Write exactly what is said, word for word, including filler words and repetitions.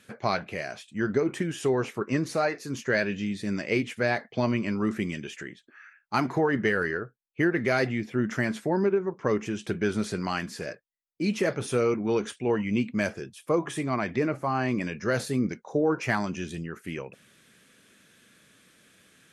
Podcast, your go-to source for insights and strategies in the H V A C, plumbing, and roofing industries. I'm Corey Barrier, here to guide you through transformative approaches to business and mindset. Each episode will explore unique methods, focusing on identifying and addressing the core challenges in your field.